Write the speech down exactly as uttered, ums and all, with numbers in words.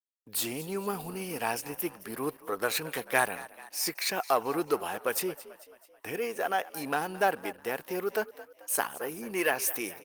जेएनयूमा हुने राजनीतिक विरोध प्रदर्शनका कारण शिक्षा अवरुद्ध भएपछि धेरैजना इमान्दार विद्यार्थीहरू त साह्रै निराश थिए।